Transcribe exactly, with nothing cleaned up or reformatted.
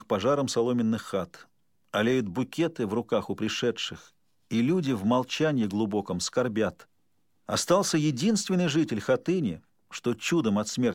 к пожарам соломенных хат. Олеют букеты в руках у пришедших, и люди в молчании глубоком скорбят. Остался единственный житель Хатыни, что чудом от смерти